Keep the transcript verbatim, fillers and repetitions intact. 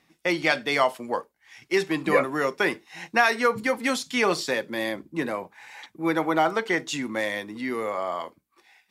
Hey, you got a day off from work. It's been doing yep. the real thing. Now, your your, your skill set, man, you know, when, when I look at you, man, you're... Uh,